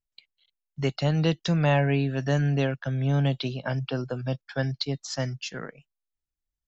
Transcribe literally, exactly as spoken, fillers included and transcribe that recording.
They tended to marry within their community until the mid-twentieth century.